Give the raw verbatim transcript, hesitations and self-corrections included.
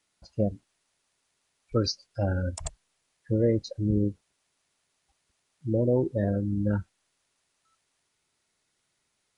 can first uh, create a new model and uh,